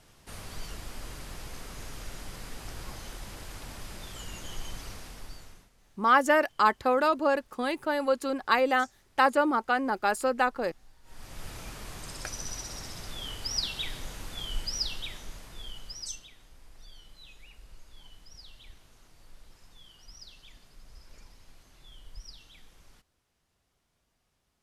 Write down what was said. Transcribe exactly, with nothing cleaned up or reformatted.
माजर आठवडोभर खंय खंय वचून आयलां ताचो म्हाका नकासो दाखय